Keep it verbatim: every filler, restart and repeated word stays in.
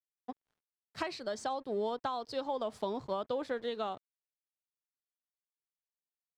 开始的消毒到最后的缝合都是这个